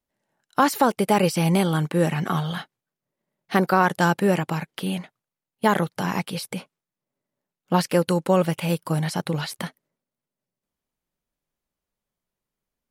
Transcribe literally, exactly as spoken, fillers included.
Asfaltti tärisee Nellan pyörän alla. Hän kaartaa pyöräparkkiin, jarruttaa äkisti. Laskeutuu polvet heikkoina satulasta.